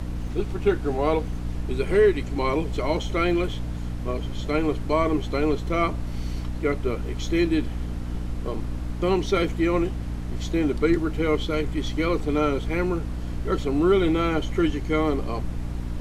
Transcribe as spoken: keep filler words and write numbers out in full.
This particular model is a heritage model. It's all stainless, uh, stainless bottom, stainless top. It's got the extended um, thumb safety on it, extended beaver tail safety, skeletonized hammer. Got some really nice Trijicon uh,